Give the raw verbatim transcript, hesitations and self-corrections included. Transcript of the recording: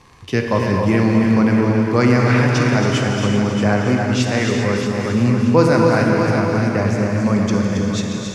که غافلگیرمون میکنه و گاهی هم هرچی تلاش میکنیم و درهای بیشتری رو باز میکنیم بازم تعلیم تحولی در ذهن ما ایجاد نمیشه.